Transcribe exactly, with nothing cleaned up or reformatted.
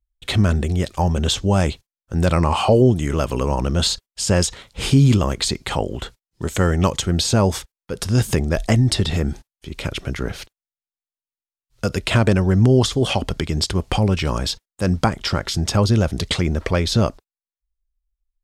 commanding yet ominous way, and then on a whole new level of ominous, says he likes it cold, referring not to himself, but to the thing that entered him, if you catch my drift. At the cabin, a remorseful Hopper begins to apologise, then backtracks and tells Eleven to clean the place up.